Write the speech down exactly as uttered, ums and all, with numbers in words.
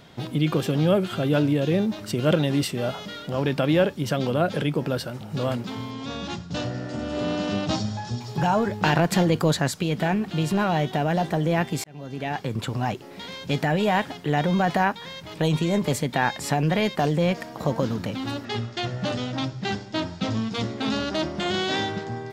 Hiriko soinuak jaialdiaren seigarren edizioa. Gaur eta bihar izango da Herriko plazan, doan. Gaur arratsaldeko zazpietan Biznaga eta Bala taldeak izango dira entzungai. Eta bihar larunbata Reincidentes eta Sandre taldeek joko dute.